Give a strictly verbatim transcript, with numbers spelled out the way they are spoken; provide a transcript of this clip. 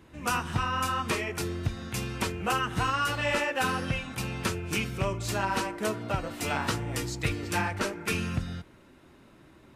Muhammad, Muhammad Ali, he floats like a butterfly, stings like a